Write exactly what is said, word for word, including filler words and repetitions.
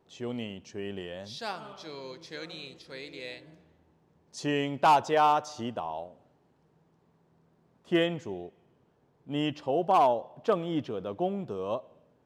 求你垂怜。上主，求你垂怜。请大家祈祷。天主，你酬报正义者的功德，